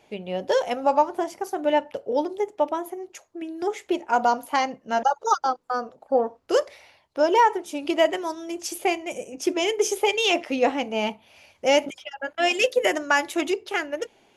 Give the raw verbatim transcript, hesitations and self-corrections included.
Düşünüyordu. Eee, babamla tanıştıktan sonra böyle yaptı. "Oğlum" dedi, "baban senin çok minnoş bir adam. Sen neden bu adamdan korktun?" Böyle yaptım çünkü dedim onun içi seni içi beni dışı seni yakıyor hani. Evet, dışarıdan öyle ki dedim ben çocukken dedim